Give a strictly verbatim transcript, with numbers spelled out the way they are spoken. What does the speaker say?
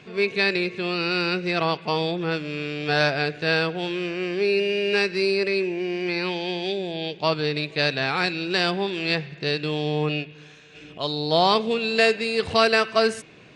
بك لتنذر قوما ما أتاهم من نذير من قبلك لعلهم يهتدون الله الذي خلق